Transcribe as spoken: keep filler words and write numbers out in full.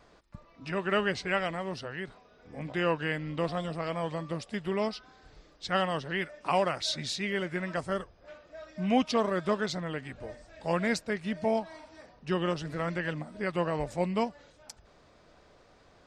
Yo creo que se ha ganado seguir. Un tío que en dos años ha ganado tantos títulos, se ha ganado seguir. Ahora, si sigue, le tienen que hacer muchos retoques en el equipo. Con este equipo, yo creo sinceramente que el Madrid ha tocado fondo.